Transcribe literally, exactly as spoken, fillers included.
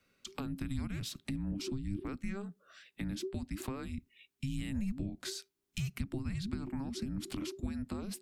anteriores en Mosoy Radio, en Spotify y en iVoox, y que podéis vernos en nuestras cuentas